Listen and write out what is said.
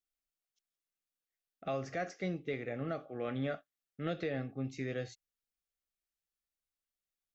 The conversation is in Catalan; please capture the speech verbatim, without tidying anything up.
Els gats que integren una colònia no tenen consideració per la raça.